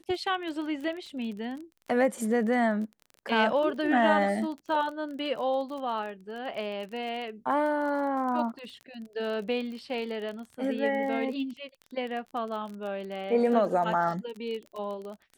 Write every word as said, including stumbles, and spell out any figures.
Muhteşem Yüzyıl'ı izlemiş miydin? Evet izledim. Ee, orada Katil Hürrem mi? Sultan'ın bir oğlu vardı ee, ve Aa, çok düşkündü belli şeylere nasıl diyeyim böyle evet. inceliklere falan böyle Selim o sarı zaman. saçlı bir oğlu.